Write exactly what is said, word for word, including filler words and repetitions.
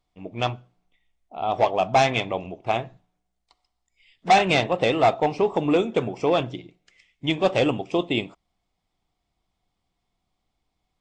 một năm, à, hoặc là ba nghìn đồng một tháng. ba nghìn có thể là con số không lớn cho một số anh chị, nhưng có thể là một số tiền